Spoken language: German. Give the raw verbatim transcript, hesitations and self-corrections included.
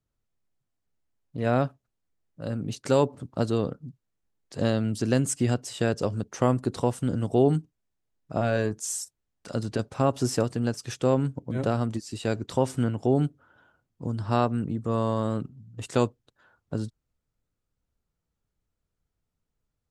Ja, ähm, ich glaube, also ähm, Zelensky hat sich ja jetzt auch mit Trump getroffen in Rom, als, also der Papst ist ja auch demnächst gestorben und Ja. da haben die sich ja getroffen in Rom und haben über, ich glaube, also